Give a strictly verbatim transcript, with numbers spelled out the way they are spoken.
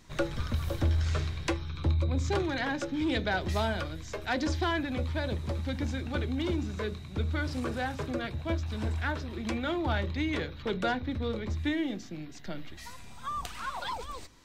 When someone asks me about violence, I just find it incredible, because it, what it means is that the person who's asking that question has absolutely no idea what black people have experienced in this country.